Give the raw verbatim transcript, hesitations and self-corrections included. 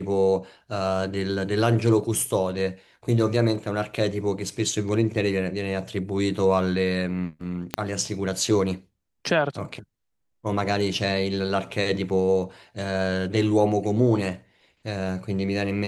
eh, del- dell'angelo custode, quindi ovviamente è un archetipo che spesso e volentieri viene, viene attribuito alle, mm, alle assicurazioni. Certo. Ok. O magari c'è il- l'archetipo eh, dell'uomo comune, eh, quindi mi viene in